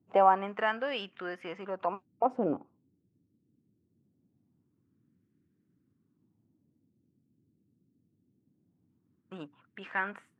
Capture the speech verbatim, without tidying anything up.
Te van entrando y tú decides si lo tomas o no. Sí, Behance